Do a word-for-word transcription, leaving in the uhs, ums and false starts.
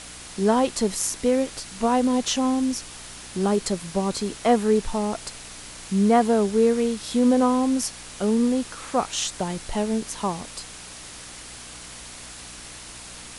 Light of spirit by my charms, light of body every part, never weary human arms, only crush thy parent's heart.